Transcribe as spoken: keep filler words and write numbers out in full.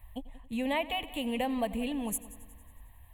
United किंगडममधील मुस